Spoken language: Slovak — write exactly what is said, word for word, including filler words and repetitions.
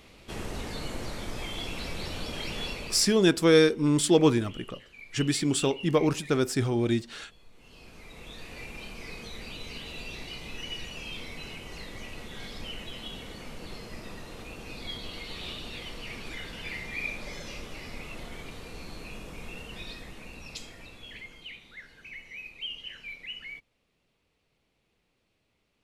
Silne tvoje m, slobody napríklad. Že by si musel iba určité veci hovoriť.